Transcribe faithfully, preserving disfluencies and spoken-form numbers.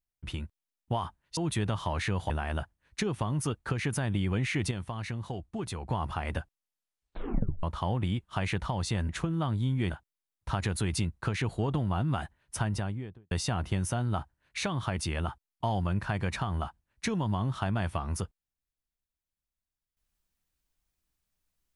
平。哇，都觉得好奢华来了。这房子可是在李玟事件发生后不久挂牌的。要逃离还是套现春浪音乐呢？他这最近可是活动满满，参加乐队的夏天三了，上海节了，澳门开个唱了，这么忙还卖房子。